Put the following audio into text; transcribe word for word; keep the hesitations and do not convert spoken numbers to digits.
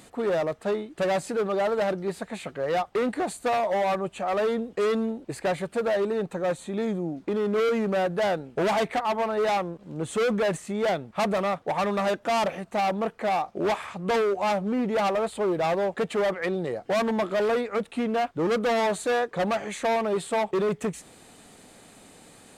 ku yeelatay tagaasida magaalada Hargeysa ka shaqeeya inkasta oo aanu jeclayn in iskaashatada ay leeyihiin tagaasilaydu inay noo yimaadaan oo waxay ka cabanayaan na soo gaarsiiyaan haddana waxaanu nahay qaar xitaa marka wax daw ah media laga soo yiraahdo ka jawaab celinaya waanu maqalay codkiina dawladda hoose kama xishoonayso inay